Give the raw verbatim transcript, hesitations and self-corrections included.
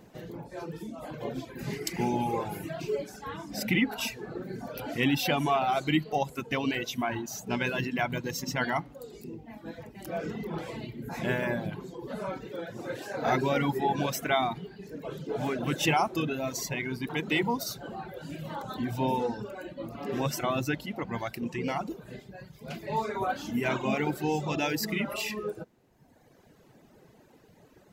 O script, ele chama abrir porta telnet, mas na verdade ele abre a D S S H. É, agora eu vou mostrar, vou, vou tirar todas as regras do iptables e vou mostrá-las aqui para provar que não tem nada. E agora eu vou rodar o script.